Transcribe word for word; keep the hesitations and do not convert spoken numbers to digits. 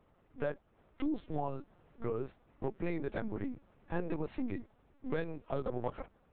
that two small girls were playing the tambourine and they were singing, When Al Abubakar.